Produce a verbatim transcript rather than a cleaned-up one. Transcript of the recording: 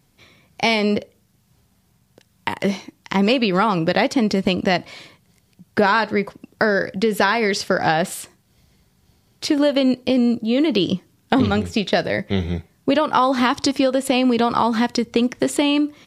And I, I may be wrong, but I tend to think that God rec- or desires for us to live in, in unity amongst mm-hmm. each other. Mm-hmm. We don't all have to feel the same. We don't all have to think the same.